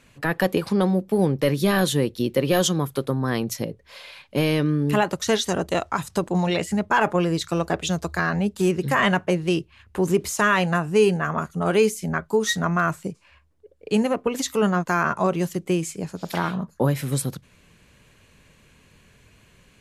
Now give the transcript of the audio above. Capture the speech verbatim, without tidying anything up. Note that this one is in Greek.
Κάτι έχουν να μου πούν, ταιριάζω εκεί, ταιριάζω με αυτό το mindset. Ε, Καλά, το ξέρεις τώρα ότι αυτό που μου λες είναι πάρα πολύ δύσκολο κάποιος να το κάνει και ειδικά mm. ένα παιδί που διψάει να δει, να γνωρίσει, να ακούσει, να μάθει. Είναι πολύ δύσκολο να τα οριοθετήσει αυτά τα πράγματα. Ο έφηβος θα το